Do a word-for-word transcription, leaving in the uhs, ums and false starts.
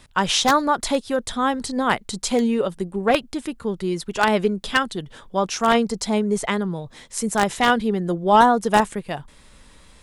I shall not take your time tonight to tell you of the great difficulties which I have encountered while trying to tame this animal, since I found him in the wilds of Africa.